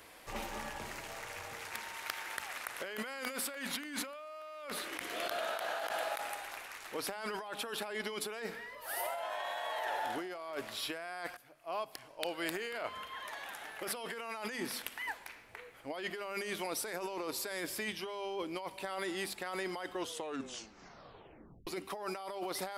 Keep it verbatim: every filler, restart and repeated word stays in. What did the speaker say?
Amen. Let's say Jesus. What's happening, Rock Church? How you doing today? We are jacked up over here. Let's all get on our knees. And while you get on your knees, I want to say hello to San Ysidro, North County, East County, microsites. In Coronado, what's happening?